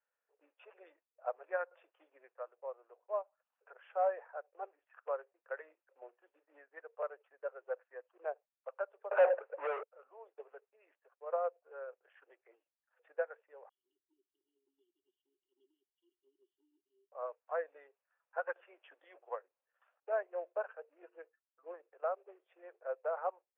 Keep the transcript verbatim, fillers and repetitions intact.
چیلی عملیات چی کیږي د طالبانو لخوا تر شای حتما استخباراتي کړۍ موجود دي زیرا لپاره چې دغه ظرفیتونه فقط فقط یو لوی دولتي استخبارات شونې کوي چې دغه یو پایلې هغه شي چې دوی غواړي دا یو برخه دی لوی پلان دی چې دا هم